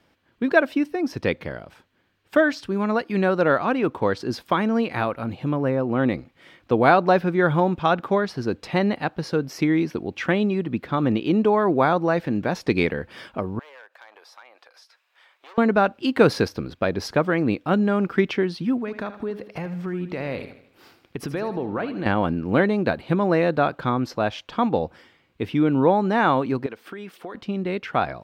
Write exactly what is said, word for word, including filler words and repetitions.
We've got a few things to take care of. First, we want to let you know that our audio course is finally out on Himalaya Learning. The Wildlife of Your Home pod course is a ten-episode series that will train you to become an indoor wildlife investigator, a rare kind of scientist. You'll learn about ecosystems by discovering the unknown creatures you wake up with every day. It's available right now on learning.himalaya.com slash tumble. If you enroll now, you'll get a free fourteen-day trial.